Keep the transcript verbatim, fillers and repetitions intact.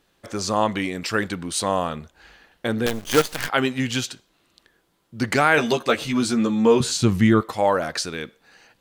the zombie in Train to Busan, and then just I mean you just the guy looked like he was in the most severe car accident,